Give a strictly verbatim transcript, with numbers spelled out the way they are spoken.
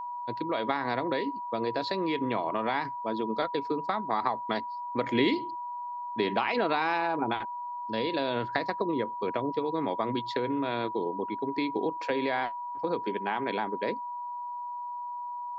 kim loại vàng ở trong đấy, và người ta sẽ nghiền nhỏ nó ra và dùng các cái phương pháp hóa học này, vật lý để đãi nó ra mà ạ. Đấy là khai thác công nghiệp ở trong chỗ cái mỏ vàng Bình Sơn mà của một cái công ty của Australia phối hợp với Việt Nam để làm được đấy.